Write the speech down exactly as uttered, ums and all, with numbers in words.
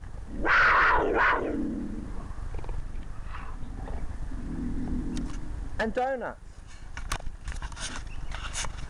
And donuts.